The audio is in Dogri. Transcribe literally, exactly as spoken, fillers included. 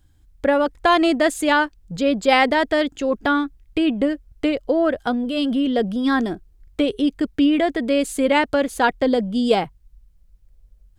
प्रवक्ता ने दस्सेआ जे जैदातर चोटां ढिड्ड ते होर अंगें गी लग्गियां न ते इक पीड़त दे सिरै पर सट्ट लग्गी ऐ।